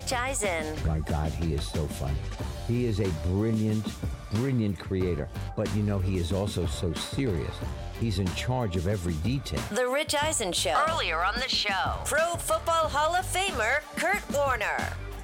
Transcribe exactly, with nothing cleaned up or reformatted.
Jizen. My God, he is so funny. He is a brilliant, brilliant creator. But you know, he is also so serious. He's in charge of every detail. The Rich Eisen Show. Earlier on the show, Pro Football Hall of Famer Kurt Warner.